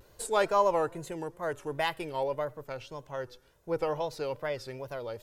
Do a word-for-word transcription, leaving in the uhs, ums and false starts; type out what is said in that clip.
Just like all of our consumer parts, we're backing all of our professional parts with our wholesale pricing, with our life